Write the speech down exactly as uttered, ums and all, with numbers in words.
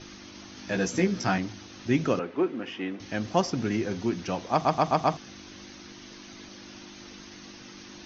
At the same time, they got a good machine and possibly a good job after.